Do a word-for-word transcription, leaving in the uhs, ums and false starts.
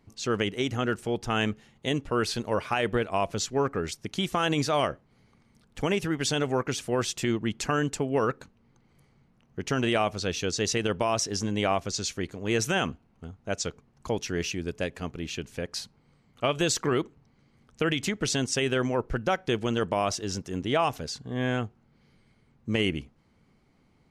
surveyed eight hundred full-time, in-person, or hybrid office workers. The key findings are twenty-three percent of workers forced to return to work, return to the office, I should say, say their boss isn't in the office as frequently as them. Well, that's a culture issue that that company should fix. Of this group, thirty-two percent say they're more productive when their boss isn't in the office. Yeah, maybe.